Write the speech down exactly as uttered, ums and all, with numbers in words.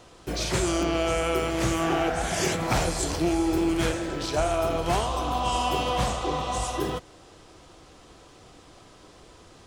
از خون جوان